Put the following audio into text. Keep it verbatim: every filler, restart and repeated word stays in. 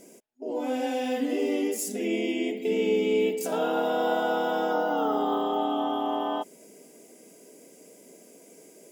when it's sleepy time.